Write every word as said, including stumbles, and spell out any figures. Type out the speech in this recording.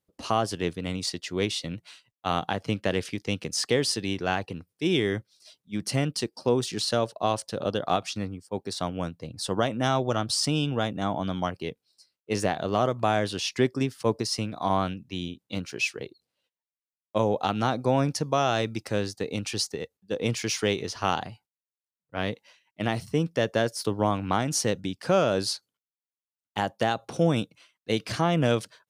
positive in any situation. Uh, I think that if you think in scarcity, lack, and fear, you tend to close yourself off to other options and you focus on one thing. So right now, what I'm seeing right now on the market is that a lot of buyers are strictly focusing on the interest rate. Oh, I'm not going to buy because the interest the interest rate is high, right? And I think that that's the wrong mindset, because at that point, they kind of